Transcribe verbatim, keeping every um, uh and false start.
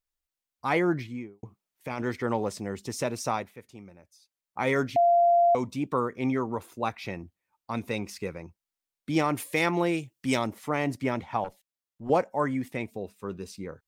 I urge you, Founders Journal listeners, to set aside fifteen minutes. I urge you to go deeper in your reflection on Thanksgiving. Beyond family, beyond friends, beyond health, what are you thankful for this year?